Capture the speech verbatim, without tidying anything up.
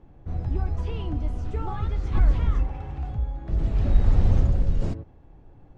Your team destroyed a turret.